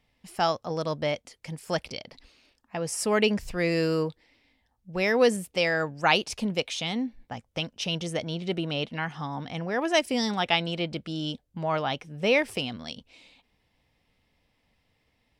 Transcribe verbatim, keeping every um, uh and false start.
felt a little bit conflicted. I was sorting through where was there right conviction, like think changes that needed to be made in our home, and where was I feeling like I needed to be more like their family.